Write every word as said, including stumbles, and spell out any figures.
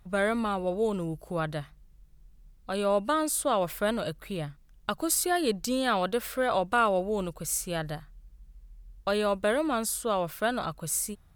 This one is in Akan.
Barima wɔwoo no Wukuada. Ɔyɛ ɔba nso a wɔfrɛ no Akua. Akosua yɛ din a wɔde frɛ ɔba a wɔwoo no Kwasiada. Ɔyɛ ɔbarima nso a wɔfrɛ no Akwasi